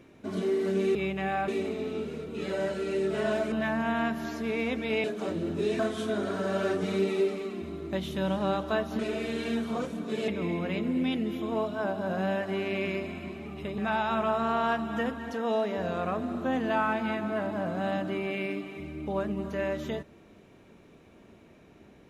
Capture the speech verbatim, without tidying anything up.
يا إله نفسي بقلبي رشادي أشرقت خذ بنور من فؤادي حينما رددت يا رب العباد وانتشت